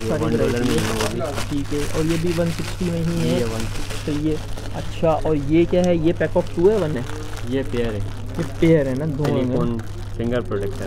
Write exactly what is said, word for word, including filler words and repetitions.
One dollar में ठीक है। और ये भी वन सिक्सटी में ही है, तो ये अच्छा। और ये क्या है, ये पैक ऑफ टू है वन है, ये पेयर है, ये पेयर है ना दोनों में, फिंगर प्रोटेक्टर